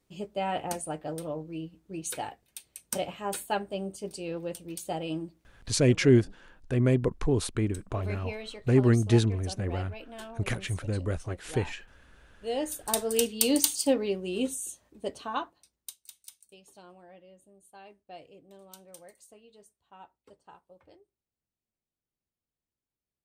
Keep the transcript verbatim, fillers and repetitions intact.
hit that as like a little re reset. But it has something to do with resetting. To say truth, they made but poor speed of it by now, labouring dismally as they ran, right now, and catching for their breath like fish. This, I believe, used to release the top based on where it is inside, but it no longer works, so you just pop the top open.